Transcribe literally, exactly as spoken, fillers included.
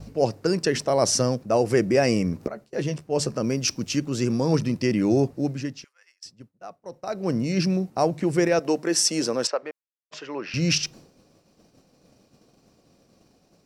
Importante a instalação da U V B A M, para que a gente possa também discutir com os irmãos do interior. O objetivo é esse, de dar protagonismo ao que o vereador precisa. Nós sabemos que nossas logísticas,